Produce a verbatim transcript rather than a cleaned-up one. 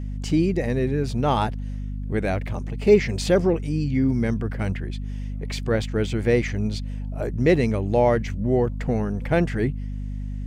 T E D, and it is not without complication. Several E U member countries expressed reservations, admitting a large war-torn country